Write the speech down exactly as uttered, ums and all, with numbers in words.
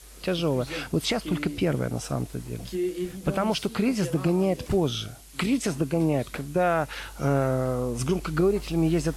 тяжелая. Вот сейчас только первая на самом-то деле. Потому что кризис догоняет позже. Кризис догоняет, когда э, с громкоговорителями ездят